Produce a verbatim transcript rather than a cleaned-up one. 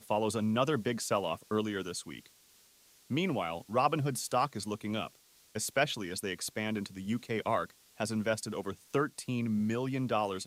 follows another big sell-off earlier this week. Meanwhile, Robinhood's stock is looking up, especially as they expand into the U K. ARK has invested over thirteen million dollars